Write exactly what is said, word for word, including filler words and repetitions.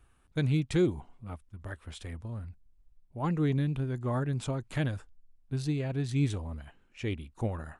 Then he, too, left the breakfast table, and wandering into the garden saw Kenneth busy at his easel in a shady corner.